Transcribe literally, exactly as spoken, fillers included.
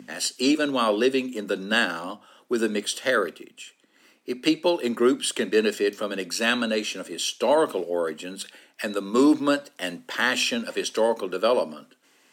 as even while living in the now with a mixed heritage. If people in groups can benefit from an examination of historical origins and the movement and passion of historical development,